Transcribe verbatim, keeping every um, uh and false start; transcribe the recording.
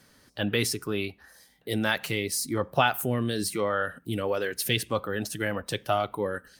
And basically, in that case, your platform is your, you know, whether it's Facebook or Instagram or TikTok or